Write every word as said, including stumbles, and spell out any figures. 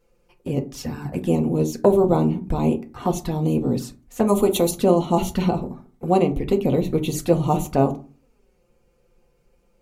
It, uh, again, was overrun by hostile neighbors, some of which are still hostile. One in particular, which is still hostile.